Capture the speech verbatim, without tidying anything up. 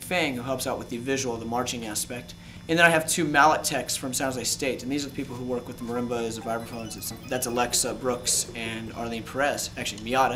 Fang, who helps out with the visual, the marching aspect. And then I have two mallet techs from San Jose State, and these are the people who work with the marimbas, the vibraphones. That's Alexa Brooks and Arlene Perez, actually Miata.